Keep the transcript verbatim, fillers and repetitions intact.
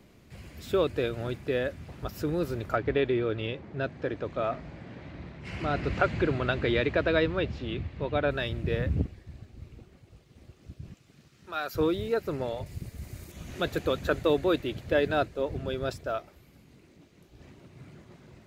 焦点を置いて、まあ、スムーズにかけれるようになったりとか、まあ、あとタックルもなんかやり方がいまいちわからないんで、まあそういうやつも、まあ、ちょっとちゃんと覚えていきたいなと思いました。